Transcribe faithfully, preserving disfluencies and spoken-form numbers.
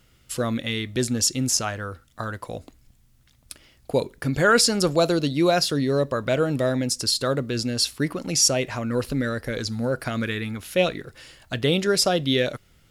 from a Business Insider article. Quote, comparisons of whether the U S or Europe are better environments to start a business frequently cite how North America is more accommodating of failure, a dangerous idea